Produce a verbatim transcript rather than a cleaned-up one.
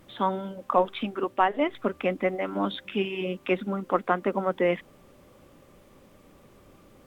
son coaching grupales porque entendemos que, que es muy importante, como te decía,